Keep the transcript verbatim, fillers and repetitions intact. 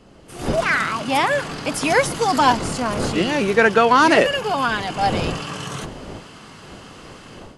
Yeah. Yeah? It's your school bus, Josh. Yeah, you gotta go on You're it. You're gonna go on it, buddy.